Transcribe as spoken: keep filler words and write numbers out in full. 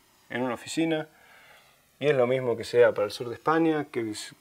en una oficina. Y es lo mismo que sea para el sur de España, que